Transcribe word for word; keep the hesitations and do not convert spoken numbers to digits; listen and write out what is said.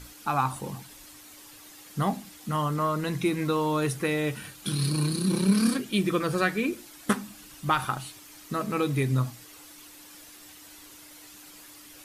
abajo. ¿No? No, no, no entiendo este... Y cuando estás aquí, bajas. No, no lo entiendo.